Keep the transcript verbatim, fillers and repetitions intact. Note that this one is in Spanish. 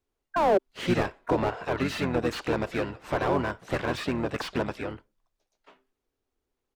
Gira, coma, abrir signo de exclamación. Faraona, cerrar signo de exclamación.